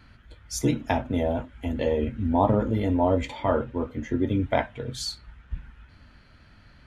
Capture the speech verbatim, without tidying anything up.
Sleep apnea and a moderately enlarged heart were contributing factors.